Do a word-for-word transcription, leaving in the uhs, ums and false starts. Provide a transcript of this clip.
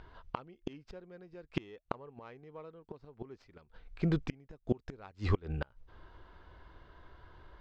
আমি এইচআর ম্যানেজারকে আমার মাইনে বাড়ানোর কথা বলেছিলাম, কিন্তু তিনি তা করতে রাজি হলেন না।